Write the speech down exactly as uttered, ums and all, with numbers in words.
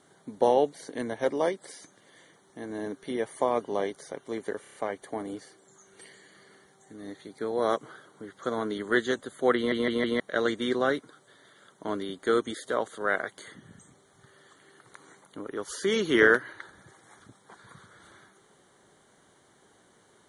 bulbs in the headlights, and then P F fog lights. I believe they're five twenties. And then if you go up, we put on the Ridgid forty inch L E D light on the Gobi Stealth rack. And what you'll see here